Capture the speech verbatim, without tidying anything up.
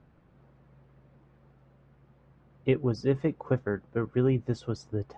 It was if it quivered, but really this was the test.